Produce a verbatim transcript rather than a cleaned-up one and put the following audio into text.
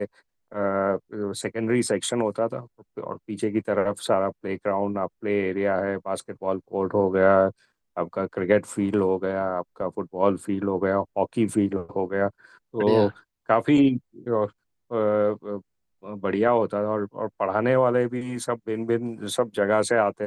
Secondary section होता था, और पीछे की तरफ सारा प्ले ग्राउंड, आप प्ले एरिया है, बास्केटबॉल कोर्ट हो गया, आपका क्रिकेट फील्ड हो गया, आपका फुटबॉल फील्ड हो गया, हॉकी फील्ड हो गया। तो बढ़िया। काफ़ी बढ़िया होता था, और, और पढ़ाने वाले भी सब भिन्न भिन्न सब जगह से आते